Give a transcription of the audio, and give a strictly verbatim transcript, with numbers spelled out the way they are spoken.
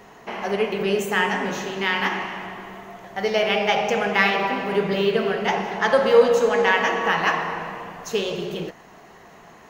അതൊരു ഡിവൈസാണ്, മെഷീനാണ്. അതിൽ രണ്ടറ്റം ഉണ്ടായിരിക്കും, ഒരു ബ്ലേഡുമുണ്ട്. അതുപയോഗിച്ചുകൊണ്ടാണ് തല ഛേദിക്കുന്നത്.